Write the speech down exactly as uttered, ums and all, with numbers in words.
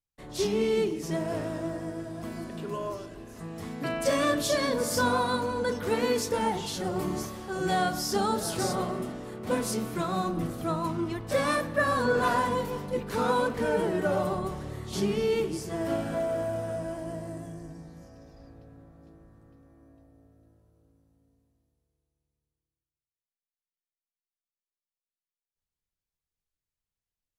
Jesus. Thank you, Lord. Redemption song, the grace that shows a love so strong. Mercy from your throne, your death brought life, you conquered all, Jesus.